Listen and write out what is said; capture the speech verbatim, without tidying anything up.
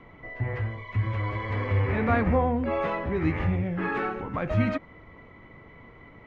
And I won't really care what my teacher